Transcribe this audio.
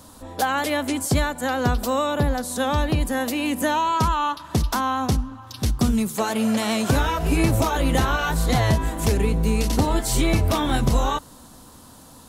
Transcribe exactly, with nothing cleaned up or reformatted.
L'aria viziata, il lavoro e la solita vita, ah, con i fari negli occhi fuori da sé, fiori di Gucci come può.